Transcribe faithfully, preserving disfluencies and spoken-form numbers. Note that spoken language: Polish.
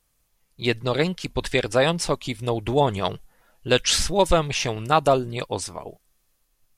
"Jednoręki potwierdzająco kiwnął dłonią, lecz słowem się nadal nie ozwał."